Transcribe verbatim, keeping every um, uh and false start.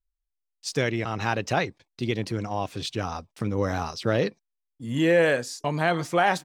study on how to type to get into an office job from the warehouse, right? Yes. I'm having flashbacks